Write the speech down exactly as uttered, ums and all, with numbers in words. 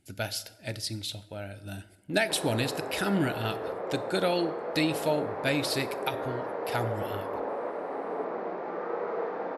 the best editing software out there. Next one is the camera app, the good old default basic Apple camera app.